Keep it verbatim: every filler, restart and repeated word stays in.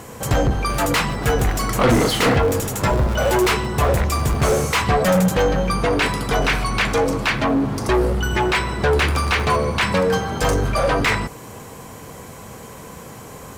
I think that's fair.